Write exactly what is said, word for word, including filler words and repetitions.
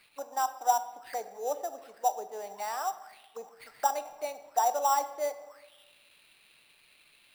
good enough for us to tread water, which is what we're doing now. We've to some extent stabilised it.